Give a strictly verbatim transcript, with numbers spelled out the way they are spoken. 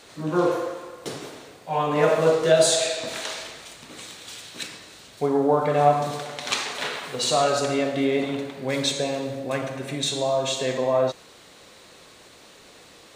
Remember on the uplift desk, we were working out the size of the M D eighty, wingspan, length of the fuselage, stabilized.